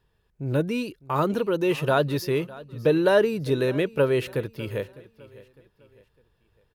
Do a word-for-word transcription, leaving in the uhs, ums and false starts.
नदी आंध्र प्रदेश राज्य से बेल्लारी जिले में प्रवेश करती है।